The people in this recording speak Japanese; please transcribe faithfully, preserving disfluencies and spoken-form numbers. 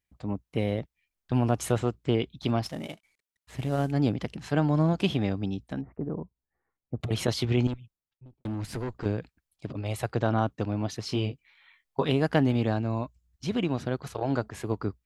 と思って、友達誘って行きましたね。それは何を見たっけな、それはもののけ姫を見に行ったんですけど、やっぱり久しぶりに見てもすごく、やっぱ名作だなって思いましたし、こう映画館で見るあの、ジブリもそれこそ音楽すごく